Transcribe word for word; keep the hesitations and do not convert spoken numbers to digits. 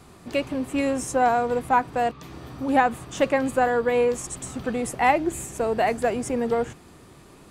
I get confused uh, over the fact that we have chickens that are raised to produce eggs, so the eggs that you see in the grocery